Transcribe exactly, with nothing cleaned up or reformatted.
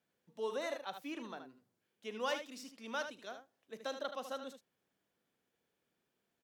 poder afirman que no hay crisis climática, le están traspasando